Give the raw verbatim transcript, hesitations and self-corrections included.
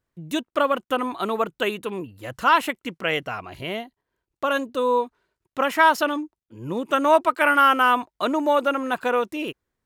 विद्युत्प्रवर्तनं अनुवर्तयितुं यथाशक्ति प्रयतामहे, परन्तु प्रशासनं नूतनोपकरणानाम् अनुमोदनं न करोति।